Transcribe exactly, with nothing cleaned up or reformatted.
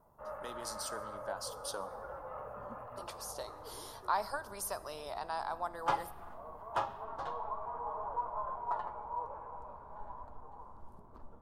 maybe isn't serving you best, so. Interesting. I heard recently, and I, I wonder what you're...